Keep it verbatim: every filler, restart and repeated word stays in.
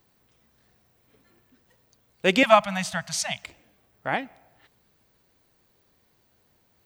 They give up and they start to sink, right?